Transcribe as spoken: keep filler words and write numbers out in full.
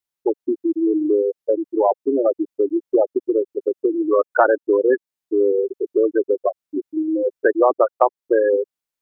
sprijinul pentru a pune la dispoziția tuturor cetățenilor care doresc doze de vaccin în perioada șapte